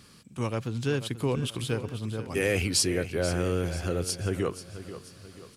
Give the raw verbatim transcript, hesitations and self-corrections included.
Du har repræsenteret F C K, nu skulle du se at repræsentere Brøndby. Ja, helt sikkert. Jeg havde, havde, havde, havde gjort